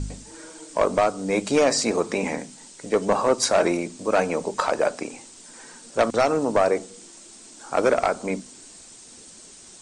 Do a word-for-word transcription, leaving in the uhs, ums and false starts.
और बाद नेकियां ऐसी होती हैं कि जो बहुत सारी बुराइयों को खा जाती हैं। रमज़ानुल मुबारक अगर आदमी